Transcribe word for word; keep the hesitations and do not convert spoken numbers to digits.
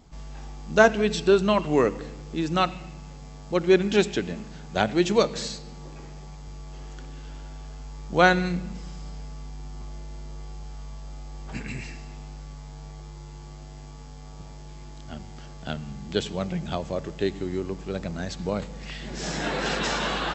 That which does not work is not what we are interested in, that which works. When I'm, I'm just wondering how far to take you, you look like a nice boy.